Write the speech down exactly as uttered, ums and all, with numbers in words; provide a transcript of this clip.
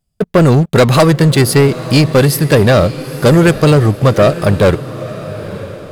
కనురెప్పను ప్రభావితం చేసే ఈ పరిస్థితి అయినా కనురెప్పల రుగ్మత అంటారు.